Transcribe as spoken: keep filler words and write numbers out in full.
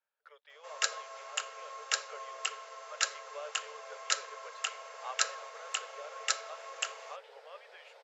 કૃતિઓ આપણા ઇતિહાસની અનુકૂળ કડીઓ છે અને એક વાર તેઓ જતી રહે પછી આપણે આપણા સહિયારા ઇતિહાસનો ભાગ ગુમાવી દઈશું.